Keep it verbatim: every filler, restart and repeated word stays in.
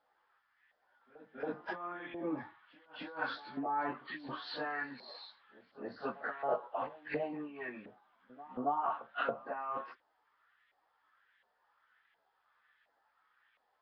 Authority, just my two cents. It's about opinion, not about